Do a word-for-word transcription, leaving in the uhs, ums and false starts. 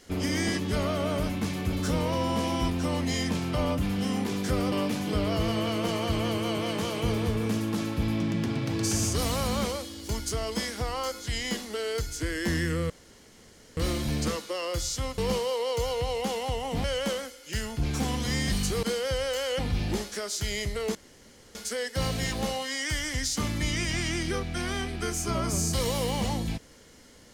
昔の手紙を一緒に読んでさそう